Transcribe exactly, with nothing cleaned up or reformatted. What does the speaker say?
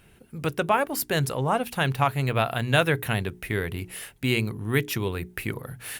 But the Bible spends a lot of time talking about another kind of purity, being ritually pure.